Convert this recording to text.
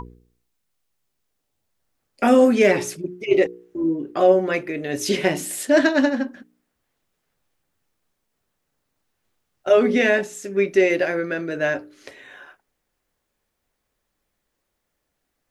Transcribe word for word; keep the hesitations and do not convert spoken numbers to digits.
Oh, yes, we did at school. Oh, my goodness, yes. Oh, yes, we did. I remember that.